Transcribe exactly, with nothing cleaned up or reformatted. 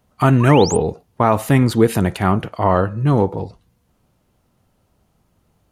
unknowable, while things with an account are knowable.